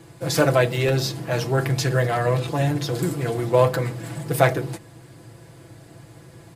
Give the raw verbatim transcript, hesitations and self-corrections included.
a set of ideas as we're considering our own plan. So we, you know, we welcome the fact that